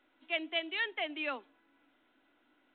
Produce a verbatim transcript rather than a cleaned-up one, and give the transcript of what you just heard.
El que entendió, entendió.